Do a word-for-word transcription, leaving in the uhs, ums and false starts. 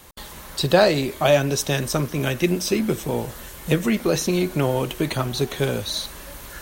Today, I understand something I didn't see before. Every blessing ignored becomes a curse.